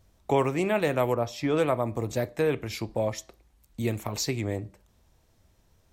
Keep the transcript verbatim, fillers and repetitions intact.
Coordina l'elaboració de l'avantprojecte del pressupost i en fa el seguiment.